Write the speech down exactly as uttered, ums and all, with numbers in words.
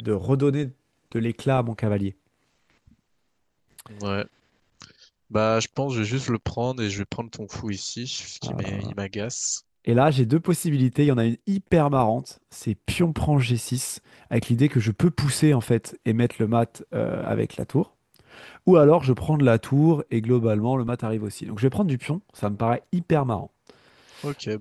de redonner de l'éclat à mon cavalier. Ouais. Bah, je pense que je vais juste le prendre et je vais prendre ton fou ici, parce qu'il m'a- il Ah. m'agace. Et là, j'ai deux possibilités. Il y en a une hyper marrante. C'est pion prend G six, avec l'idée que je peux pousser en fait et mettre le mat euh, avec la tour. Ou alors je prends de la tour et globalement le mat arrive aussi. Donc je vais prendre du pion. Ça me paraît hyper marrant. Ok,